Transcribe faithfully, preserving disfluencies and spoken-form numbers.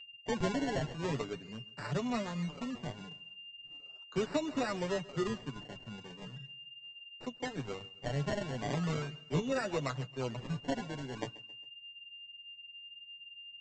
별일이 나타내야 되거든요. 다른 말 하면 섬세합니다. 그 섬세함으로 페리스를 다시면 되거든요. 숙박이죠. 다른 사람들 너무 예민하게 막 했어요. 막 his토리 부리고 막